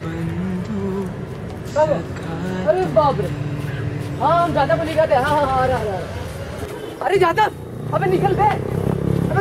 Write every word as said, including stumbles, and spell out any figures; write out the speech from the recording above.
अरे बाप रे, हाँ हम ज्यादा बोली गए थे। हाँ हाँ हाँ अरे ज्यादा, अबे निकल बे।